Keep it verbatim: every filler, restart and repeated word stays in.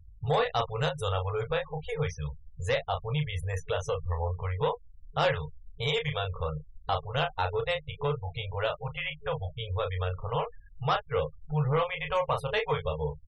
মই আপোনাক জনাবলৈ পাই সুখী হৈছো যে আপুনি বিজনেছ ক্লাছত ভ্ৰমণ কৰিব আৰু এই বিমানখন আপোনাৰ আগতে টিকট বুকিং কৰা অতিৰিক্ত বুকিং হোৱা বিমানখনৰ মাত্ৰ পোন্ধৰ মিনিটৰ পাছতে গৈ পাব।